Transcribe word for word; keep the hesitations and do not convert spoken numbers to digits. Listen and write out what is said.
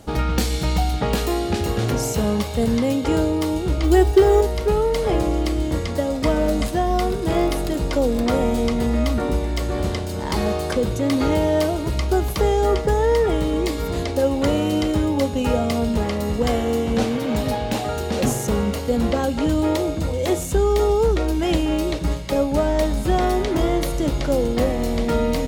Something in you will blow through me. There was a mystical wind. I couldn't help but feel believe that we will be on our way. There's something about you, it soothed me. There was a mystical wind.